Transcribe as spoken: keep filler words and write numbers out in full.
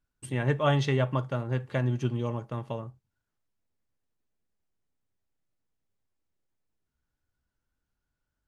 Yani hep aynı şey yapmaktan, hep kendi vücudunu yormaktan falan.